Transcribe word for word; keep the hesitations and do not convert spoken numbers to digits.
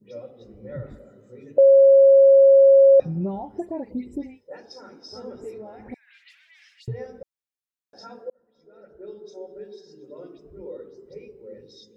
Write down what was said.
Nossa, cara, que isso aí? That's how it works. You gotta build small businesses with entrepreneurs, take risks.